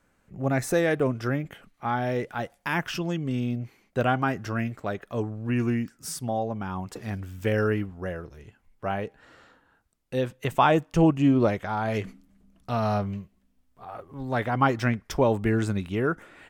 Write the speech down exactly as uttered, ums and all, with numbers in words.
When I say I don't drink, I I actually mean that I might drink like a really small amount and very rarely, right? If if I told you like I um uh, like I might drink twelve beers in a year,